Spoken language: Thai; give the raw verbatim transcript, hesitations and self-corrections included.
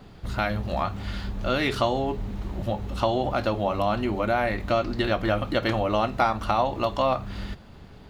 คลายหัวเอ้ยเขาเขาอาจจะหัวร้อนอยู่ก็ได้ก็อย่าอย่าอย่าไปหัวร้อนตามเขาแล้วก็